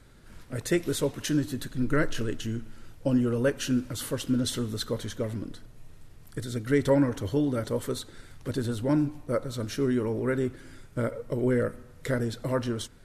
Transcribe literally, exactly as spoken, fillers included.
I take this opportunity to congratulate you on your election as First Minister of the Scottish Government. It is a great honour to hold that office, but it is one that, as I'm sure you're already uh, aware, carries arduous